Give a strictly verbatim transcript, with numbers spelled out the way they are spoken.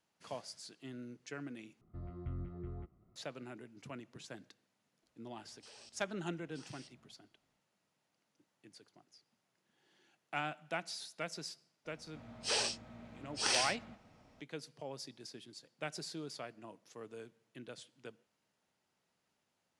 costs in Germany, seven hundred twenty percent in the last six, seven hundred twenty percent in six months. Uh, that's, that's a, that's a, you know, why? Because of policy decisions. That's a suicide note for the industri- the